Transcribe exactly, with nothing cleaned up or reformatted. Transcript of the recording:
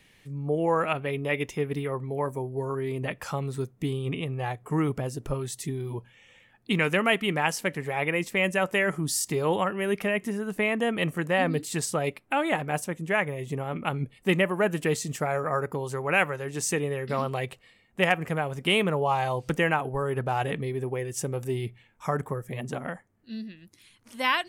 more of a negativity or more of a worrying that comes with being in that group, as opposed to, you know, there might be Mass Effect or Dragon Age fans out there who still aren't really connected to the fandom, and for them, mm-hmm. it's just like, oh yeah, Mass Effect and Dragon Age, you know, I'm, I'm, they never read the Jason Schreier articles or whatever. They're just sitting there going like, they haven't come out with a game in a while, but they're not worried about it maybe the way that some of the hardcore fans are. Mm-hmm. That